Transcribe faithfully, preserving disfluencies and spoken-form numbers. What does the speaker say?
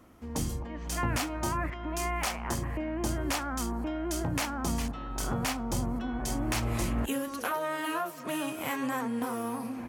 You don't love me and I know.